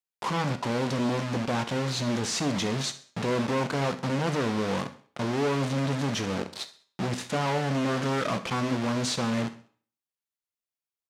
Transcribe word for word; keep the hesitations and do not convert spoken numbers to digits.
chronicled amid the battles and the sieges, there broke out another war, a war of individuals, with foul murder upon the one side,